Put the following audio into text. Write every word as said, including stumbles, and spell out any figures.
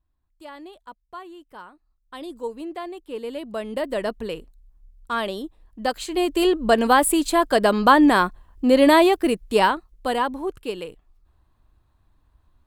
त्याने अप्पायिका आणि गोविंदाने केलेले बंड दडपले आणि दक्षिणेतील बनवासीच्या कदंबांना निर्णायकरित्या पराभूत केले.